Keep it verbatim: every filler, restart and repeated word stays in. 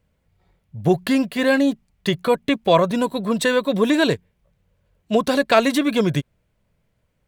Booking କିରାଣୀ ଟିକଟ୍‌ଟି ପରଦିନକୁ ଘୁଞ୍ଚେଇବାକୁ ଭୁଲିଗଲେ, ମୁଁ ତା'ହେଲେ କାଲି ଯିବି କେମିତି?